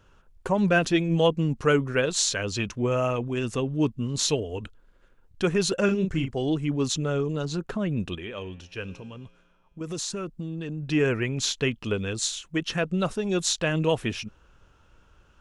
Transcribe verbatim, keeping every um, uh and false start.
combating modern progress, as it were, with a wooden sword. To his own people he was known as a kindly old gentleman, with a certain endearing stateliness which had nothing of standoffish.